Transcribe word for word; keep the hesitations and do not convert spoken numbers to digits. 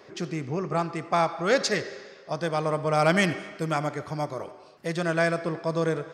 চ্যুতি ভুল ভ্রান্তি পাপ রয়েছে, অতএব আল্লাহ রাব্বুল আলামিন তুমি আমাকে ক্ষমা করো। এই জন্য লাইলাতুল কদরের